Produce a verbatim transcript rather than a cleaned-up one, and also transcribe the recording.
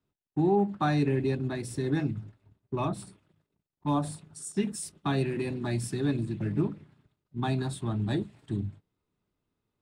four pi radian by seven plus cos six pi radian by seven is equal to minus one by two.